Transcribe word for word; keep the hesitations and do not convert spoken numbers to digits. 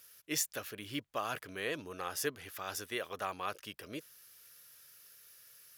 اس تفریحی پارک میں مناسب حفاظتی اقدامات کی کمی